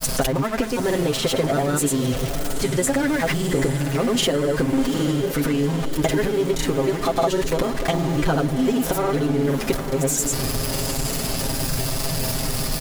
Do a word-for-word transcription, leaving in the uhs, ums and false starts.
by Marketing Elimination L L C. To discover how you can get your own show completely for free, enter the tutorial publish your book and become the authority in your marketplace.